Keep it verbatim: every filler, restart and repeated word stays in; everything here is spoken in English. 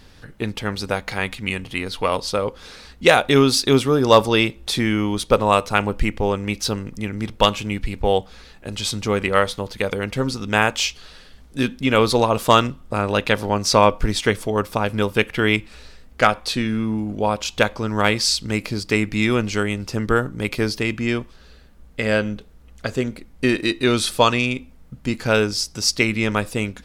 in terms of that kind of community as well. So yeah, it was it was really lovely to spend a lot of time with people and meet some, you know, meet a bunch of new people and just enjoy the Arsenal together. In terms of the match, it, you know, it was a lot of fun. Uh, like everyone saw, a pretty straightforward five nil victory. Got to watch Declan Rice make his debut and Jurrien Timber make his debut. And I think it, it, it was funny because the stadium, I think,